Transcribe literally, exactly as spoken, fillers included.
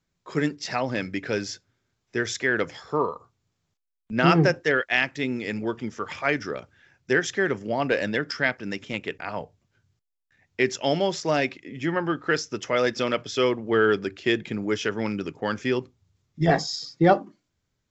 couldn't tell him because they're scared of her. Not mm. that they're acting and working for Hydra. They're scared of Wanda and they're trapped and they can't get out. It's almost like, do you remember, Chris, the Twilight Zone episode where the kid can wish everyone into the cornfield? Yes. Yep.